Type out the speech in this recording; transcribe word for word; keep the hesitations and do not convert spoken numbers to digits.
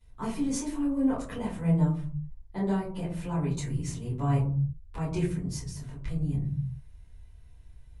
I feel as if I were not clever enough, and I get flurried too easily by, by differences of opinion.